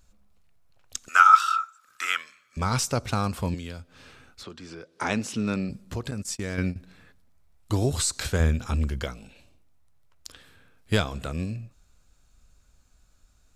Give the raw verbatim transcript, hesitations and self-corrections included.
nach dem Masterplan von mir so diese einzelnen potenziellen Geruchsquellen angegangen. Ja, und dann